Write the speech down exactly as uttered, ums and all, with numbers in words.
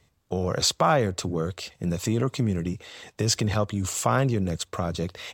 or aspire to work in the theater community, this can help you find your next project